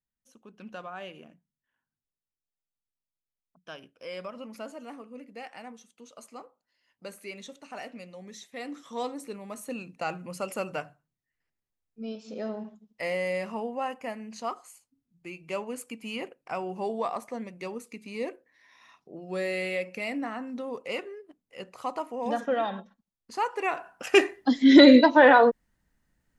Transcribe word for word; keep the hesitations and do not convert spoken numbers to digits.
بس كنت متابعاه يعني. طيب آه، برضو المسلسل اللي انا هقوله لك ده انا ما شفتوش اصلا، بس يعني شفت حلقات منه ومش فان خالص للممثل بتاع المسلسل ده. ماشي اه. آه، هو كان شخص بيتجوز كتير او هو اصلا متجوز كتير، وكان عنده ابن اتخطف وهو جعفر صغير. العمدة. شاطرة. جعفر العمدة.